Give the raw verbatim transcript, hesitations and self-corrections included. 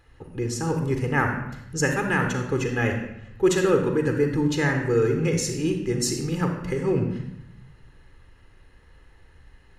đến xã hội như thế nào? Giải pháp nào cho câu chuyện này? Cuộc trao đổi của biên tập viên Thu Trang với nghệ sĩ, tiến sĩ mỹ học Thế Hùng